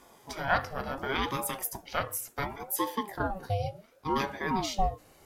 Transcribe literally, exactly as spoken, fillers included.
Dort wurde Roy der sechste Platz beim Pacific Grand Prix in der polnischen